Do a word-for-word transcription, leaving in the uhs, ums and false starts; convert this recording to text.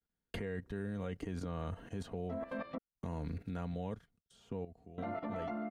character, like his uh his whole um Namor, so cool. Like